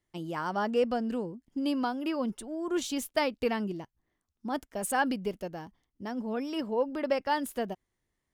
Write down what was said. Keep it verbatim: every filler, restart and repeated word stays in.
ಯಾವಾಗೇ ಬಂದ್ರೂ ನಿಮ್ ಅಂಗ್ಡಿ ಒಂಚೂರೂ ಶಿಸ್ತ ಇಟ್ಟಿರಂಗಿಲ್ಲಾ ಮತ್ ಕಸಾ ಬಿದ್ದಿರ್ತದ, ನಂಗ್ ಹೊಳ್ಳಿ ಹೋಗ್ಬಿಡ್ಬೇಕ ಅನ್ಸ್ತದ.